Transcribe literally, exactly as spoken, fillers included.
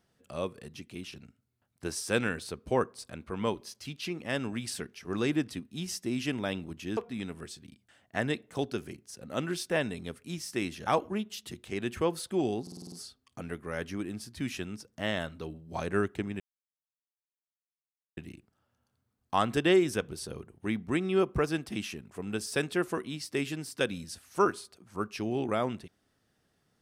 of Education. The Center supports and promotes teaching and research related to East Asian languages at the university, and it cultivates an understanding of East Asia outreach to K through twelve schools, undergraduate institutions, and the wider community. On today's episode, we bring you a presentation from the Center for East Asian Studies' first virtual roundtable.